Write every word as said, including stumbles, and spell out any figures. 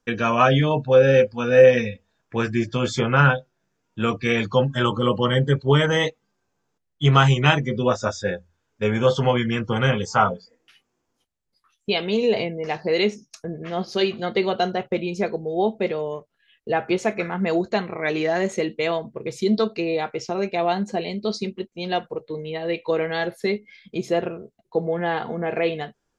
El caballo puede, puede, pues, distorsionar lo que el, com- lo que el oponente puede imaginar que tú vas a hacer, debido a su movimiento en él, ¿sabes? Sí, a mí en el ajedrez no soy, no tengo tanta experiencia como vos, pero la pieza que más me gusta en realidad es el peón, porque siento que a pesar de que avanza lento, siempre tiene la oportunidad de coronarse y ser como una, una reina.